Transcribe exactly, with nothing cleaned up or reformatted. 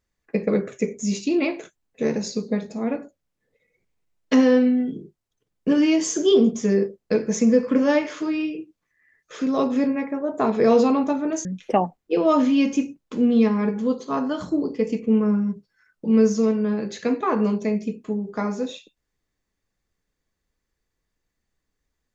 acabei por ter que desistir, né? Porque já era super tarde. Ahm, no dia seguinte, assim que acordei, fui, fui logo ver onde é que ela estava. Ela já não estava na sala. Então, Eu ouvia tipo miar do outro lado da rua, que é tipo uma, uma zona descampada, não tem tipo casas.